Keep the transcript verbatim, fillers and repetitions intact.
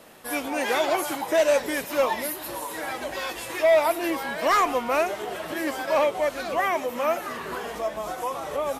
This nigga, I want you to tear that bitch up, nigga. Yo, I need some drama, man. I need some motherfucking drama, man.